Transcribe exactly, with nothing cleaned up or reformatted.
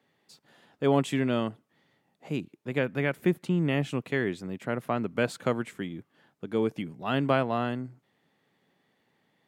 They want you to know, hey, they got they got fifteen national carriers, and they try to find the best coverage for you. They'll go with you line by line.